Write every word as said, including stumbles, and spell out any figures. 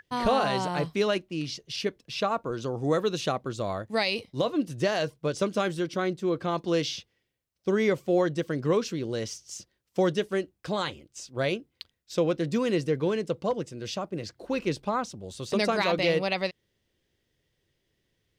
Because uh, I feel like these shipped shoppers, or whoever the shoppers are, right. love them to death, but sometimes they're trying to accomplish three or four different grocery lists for different clients, right? So what they're doing is they're going into Publix and they're shopping as quick as possible. So sometimes and they're grabbing I'll get whatever. They-